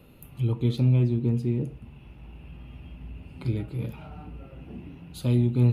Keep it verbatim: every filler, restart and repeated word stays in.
location guys you can see here, click here, size you can